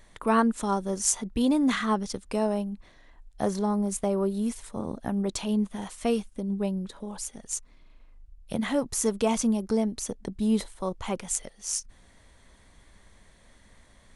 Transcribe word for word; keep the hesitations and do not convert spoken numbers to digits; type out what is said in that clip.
grandfathers had been in the habit of going, as long as they were youthful and retained their faith in winged horses, in hopes of getting a glimpse at the beautiful Pegasus.